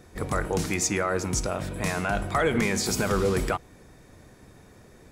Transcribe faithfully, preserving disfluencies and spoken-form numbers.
apart old V C Rs and stuff, and that part of me has just never really gone